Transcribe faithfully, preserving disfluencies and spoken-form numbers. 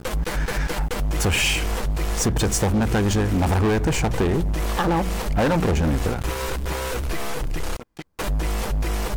Což si představme tak, že navrhujete šaty. Ano. A jenom pro ženy teda.